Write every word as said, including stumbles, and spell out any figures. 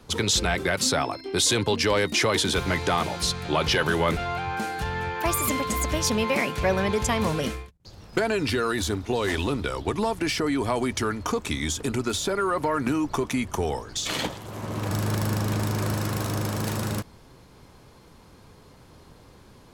can snag that salad. The simple joy of choices at McDonald's. Lunch, everyone. Prices and participation may vary for a limited time only. Ben and Jerry's employee Linda would love to show you how we turn cookies into the center of our new cookie cores.